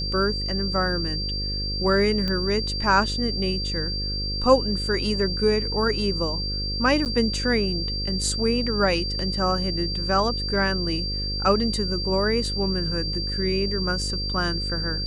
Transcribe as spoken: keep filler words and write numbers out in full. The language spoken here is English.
birth and environment, wherein her rich, passionate nature, potent for either good or evil, might have been trained and swayed right until it had developed grandly out into the glorious womanhood the Creator must have planned for her.